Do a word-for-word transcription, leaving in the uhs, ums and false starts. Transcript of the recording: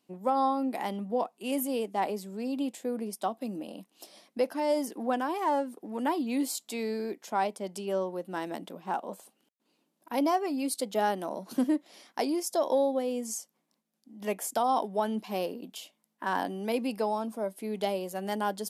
wrong, and what is it that is really truly stopping me? Because when I have when I used to try to deal with my mental health, I never used to journal. I used to always like start one page and maybe go on for a few days, and then I'll just